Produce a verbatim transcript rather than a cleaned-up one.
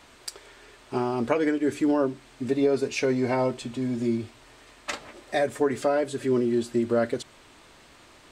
Uh, I'm probably going to do a few more videos that show you how to do the add forty-fives if you want to use the brackets.